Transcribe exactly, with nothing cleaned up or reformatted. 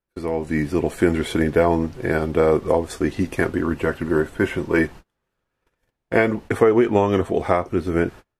because all these little fins are sitting down, and uh, obviously heat can't be rejected very efficiently. And if I wait long enough, what will happen is event